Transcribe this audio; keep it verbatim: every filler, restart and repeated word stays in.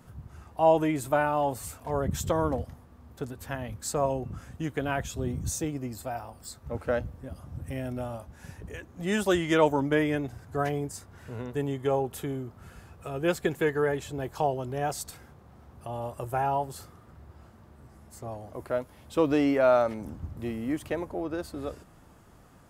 all these valves are external to the tank, so you can actually see these valves. Okay. Yeah, and uh, it, usually you get over a million grains. Mm-hmm. Then you go to uh, this configuration they call a nest uh, of valves. So okay. So the um, do you use chemical with this? Is that